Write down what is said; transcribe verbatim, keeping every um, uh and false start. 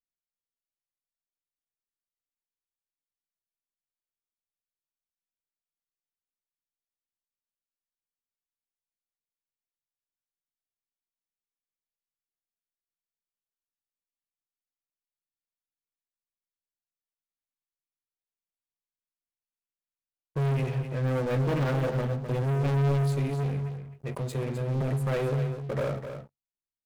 Pues mira, en el momento nada, hermano. Tengo un plan así de, de conseguirme un air fryer para